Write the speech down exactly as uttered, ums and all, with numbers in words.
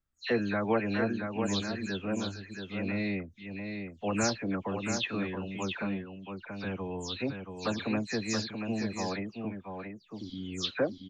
El lago Arenal, no sé si les suena, viene, viene, o nace, mejor dicho, de un volcán, de un volcán, pero sí, básicamente así es como mi favorito, mi favorito. ¿Y usted?